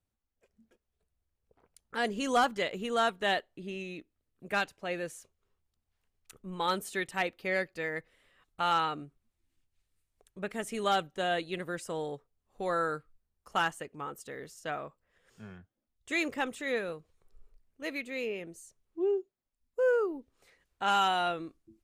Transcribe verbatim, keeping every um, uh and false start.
And he loved it. He loved that he got to play this monster type character, um, because he loved the Universal horror classic monsters. So, mm. dream come true. Live your dreams. Woo, woo. Um,